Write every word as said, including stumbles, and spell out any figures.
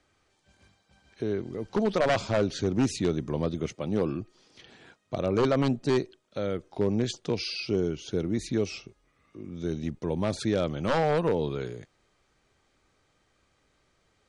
Eh, ¿Cómo trabaja el servicio diplomático español paralelamente eh, con estos eh, servicios de diplomacia menor o de